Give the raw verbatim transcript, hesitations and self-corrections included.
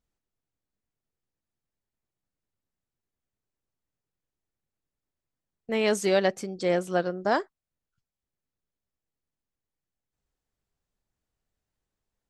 Ne yazıyor Latince yazılarında?